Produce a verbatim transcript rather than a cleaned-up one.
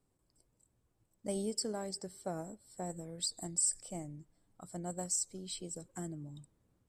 They utilize the fur, feathers, and skin of another species of animal.